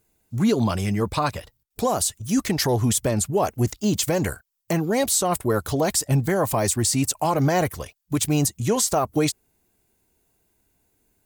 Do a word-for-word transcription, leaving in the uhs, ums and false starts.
real money in your pocket. Plus, you control who spends what with each vendor. And Ramp software collects and verifies receipts automatically, which means you'll stop wasting